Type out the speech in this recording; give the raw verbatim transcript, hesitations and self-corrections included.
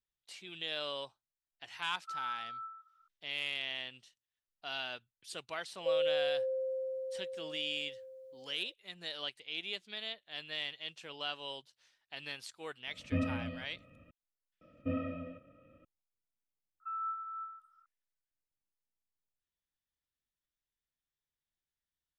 two nil at halftime, and uh, so Barcelona took the lead late in the like the eightieth minute, and then Inter leveled, and then scored in extra time, right?